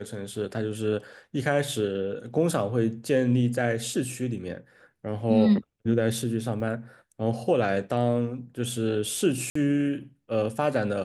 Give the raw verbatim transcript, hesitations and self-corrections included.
城市，它就是一开始工厂会建立在市区里面，然后嗯就在市区上班，然后后来当就是市区呃发展的